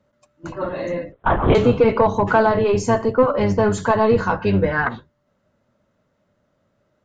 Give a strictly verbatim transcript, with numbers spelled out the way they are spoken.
Athleticeko jokalaria izateko ez da euskararik jakin behar.